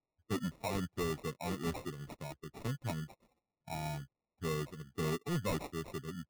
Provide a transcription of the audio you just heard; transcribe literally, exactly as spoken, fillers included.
certain products that aren't listed on stock, but sometimes um, the, the, the other guys listed that you